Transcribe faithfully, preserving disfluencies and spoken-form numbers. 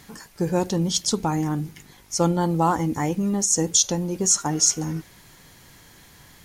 gehörte nicht zu Bayern, sondern war ein eigenes selbstständiges Reichsland.